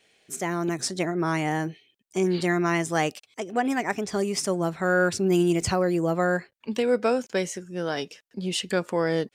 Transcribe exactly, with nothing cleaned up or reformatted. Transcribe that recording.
down next to Jeremiah. And Jeremiah's like, wasn't he like, I can tell you still love her, or something, you need to tell her you love her? They were both basically like, you should go for it.